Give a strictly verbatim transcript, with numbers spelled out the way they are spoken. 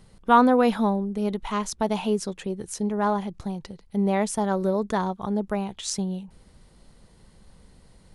But on their way home they had to pass by the hazel tree that Cinderella had planted, and there sat a little dove on the branch singing.